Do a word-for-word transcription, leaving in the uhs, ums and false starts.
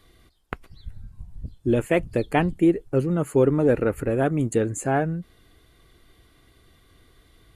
L'efecte Cantir és una forma de refredar mitjançant